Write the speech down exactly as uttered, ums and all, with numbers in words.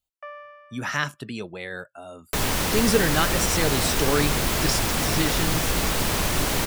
you have to be aware of things that are not necessarily story decisions,